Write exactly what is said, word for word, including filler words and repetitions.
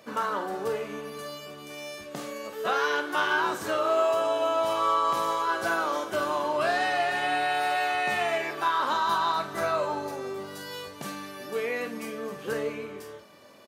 my way, I find my soul. I love the way my heart grows when you play.